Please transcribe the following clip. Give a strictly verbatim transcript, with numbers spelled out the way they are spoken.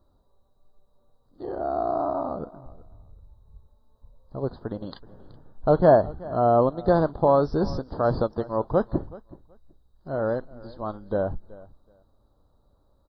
Yeah. That looks pretty neat. Okay, uh, let me go ahead and pause this and try something real quick. Alright, just wanted to